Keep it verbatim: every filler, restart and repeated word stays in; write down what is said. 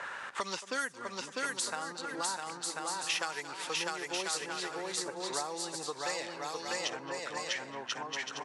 From the third, from the third sounds of laughter, sounds shouting, shouting, shouting, voices, like growling of a bear, general, general, general, general.